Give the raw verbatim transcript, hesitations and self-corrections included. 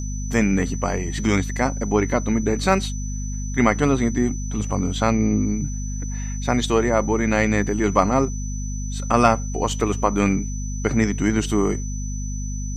δεν έχει πάει συγκλονιστικά εμπορικά το Midnight Suns. Κρίμα κιόλας, γιατί τέλος πάντων σαν, σαν ιστορία μπορεί να είναι τελείως μπανάλ, αλλά ως τέλος πάντων παιχνίδι του είδους του